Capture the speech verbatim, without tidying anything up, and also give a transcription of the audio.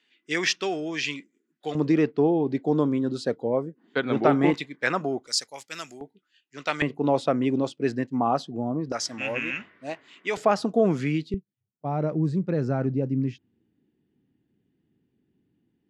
Eu estou hoje como diretor de condomínio do Secov, Pernambuco. juntamente com Pernambuco, a Secov Pernambuco, juntamente com o nosso amigo, nosso presidente Márcio Gomes, da CEMOG, uhum. né? E eu faço um convite para os empresários de administração